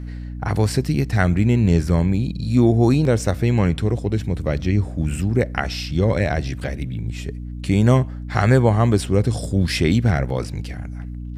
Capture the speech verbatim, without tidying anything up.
اواسط یه تمرین نظامی یوهویی در صفحه مانیتور خودش متوجه حضور اشیاء عجیب غریبی میشه که اینا همه با هم به صورت خوشه‌ای پرواز میکردن.